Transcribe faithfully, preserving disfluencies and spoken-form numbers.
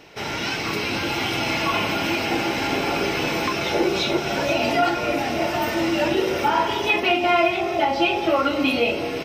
बाकीचे पेटाळे तसेच सोडून दिले.